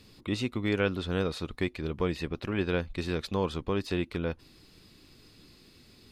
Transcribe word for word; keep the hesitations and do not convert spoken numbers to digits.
isikukirjeldus on edastatud kõikidele politseipatrullidele, kes lisaks noorsoopolitseinikele